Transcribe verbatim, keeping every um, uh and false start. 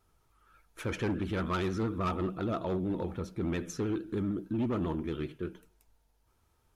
Verständlicherweise waren alle Augen auf das Gemetzel im Libanon gerichtet.